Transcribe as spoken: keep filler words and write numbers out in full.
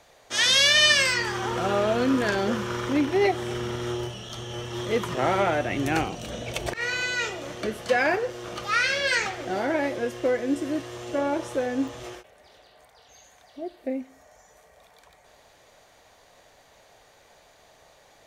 Oh no. Like this. It's hot, I know. It's done? Done. Alright, let's pour it into the sauce then. Okay.